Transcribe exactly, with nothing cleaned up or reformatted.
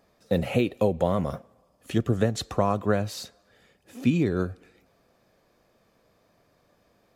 and hate Obama. Fear prevents progress. Fear